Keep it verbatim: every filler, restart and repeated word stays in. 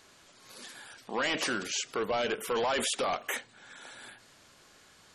Ranchers provide it for livestock.